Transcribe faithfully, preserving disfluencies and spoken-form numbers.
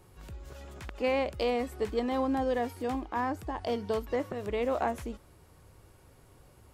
que este tiene una duración hasta el dos de febrero, así